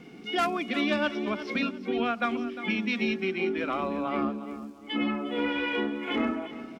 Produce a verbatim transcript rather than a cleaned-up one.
Biały gwiazdo, svilfu Adams, di di di di di di ralla.